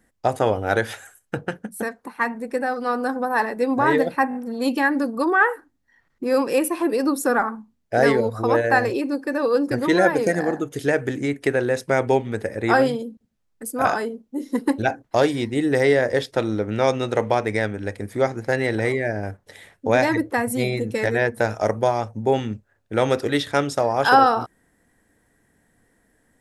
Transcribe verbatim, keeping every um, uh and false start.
اه طبعا عارف. سبت حد كده ونقعد نخبط على ايدين بعض ايوه لحد اللي يجي عنده الجمعة، يقوم ايه ساحب ايده بسرعة. لو ايوه. خبطت على ايده كده وقلت وكان في جمعة لعبة تانية برضو يبقى بتتلعب بالايد كده، اللي هي اسمها بوم تقريبا. اي. اسمها آه. اي. لا اي دي اللي هي قشطة، اللي بنقعد نضرب بعض جامد، لكن في واحدة تانية اللي هي دي لعبة واحد تعذيب دي اتنين كانت. تلاتة أربعة بوم، اللي هو ما تقوليش خمسة وعشرة. اه